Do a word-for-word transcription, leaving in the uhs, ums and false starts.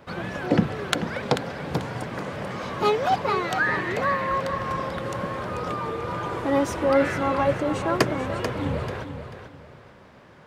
Parece que hoje não vai ter show, né?